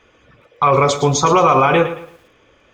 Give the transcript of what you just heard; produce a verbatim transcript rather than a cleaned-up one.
El responsable de l'àrea